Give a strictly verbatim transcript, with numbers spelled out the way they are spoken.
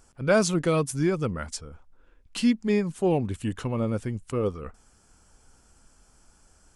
And as regards the other matter, keep me informed if you come on anything further.